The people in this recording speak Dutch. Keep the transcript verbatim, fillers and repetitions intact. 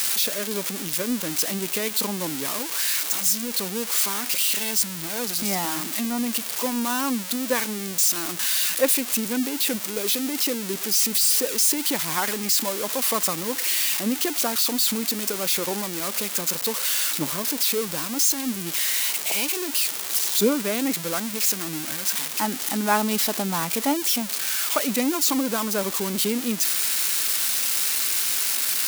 Als je ergens op een event bent en je kijkt rondom jou, dan zie je toch ook vaak grijze muizen ja. staan. En dan denk ik, kom aan, doe daar nu iets aan. Effectief, een beetje blush, een beetje lippenstift, steek je haren niet mooi op of wat dan ook. En ik heb daar soms moeite mee dat als je rondom jou kijkt, dat er toch nog altijd veel dames zijn die eigenlijk te weinig belang hechten aan hun uiterlijk. En, en waarom heeft dat te maken, denk je? Goh, ik denk dat sommige dames daar ook gewoon geen